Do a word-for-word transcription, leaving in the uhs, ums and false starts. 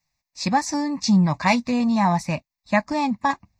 市バス運賃の改定に合わせ、ひゃくえんパン